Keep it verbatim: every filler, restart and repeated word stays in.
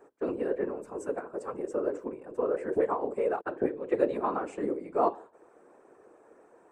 整体的这种层次感和墙体色的处理做的是非常 OK 的。腿部这个地方呢是有一个